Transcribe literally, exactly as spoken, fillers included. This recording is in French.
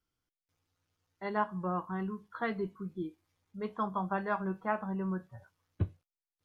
Elle arbore un look très dépouillé, mettant en valeur le cadre et le moteur.